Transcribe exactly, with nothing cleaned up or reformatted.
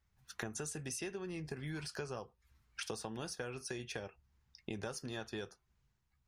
В конце собеседования интервьюер сказал, что со мной свяжется эйч ар и даст мне ответ.